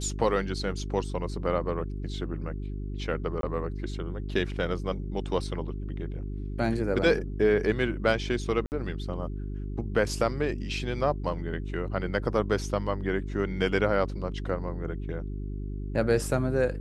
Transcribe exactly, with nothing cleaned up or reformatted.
spor öncesi hem spor sonrası beraber vakit geçirebilmek, içeride beraber vakit geçirebilmek keyifli, en azından motivasyon olur gibi geliyor. Bence de. Bir bence. de e, Emir, ben şey sorabilir miyim sana? Bu beslenme işini ne yapmam gerekiyor? Hani ne kadar beslenmem gerekiyor? Neleri hayatımdan çıkarmam gerekiyor? Ya beslenmede